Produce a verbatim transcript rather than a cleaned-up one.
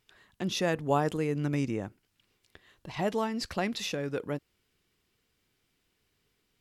and shared widely in the media. The headlines claim to show that rent